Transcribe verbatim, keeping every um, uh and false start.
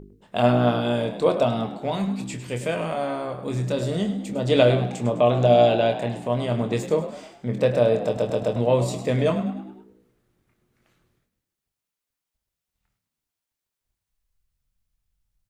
Euh, toi, tu as un coin que tu préfères euh, aux États-Unis? Tu m'as dit là, tu m'as parlé de la, la Californie à Modesto, mais peut-être t'as, t'as, t'as, t'as d'endroits aussi que t'aimes bien?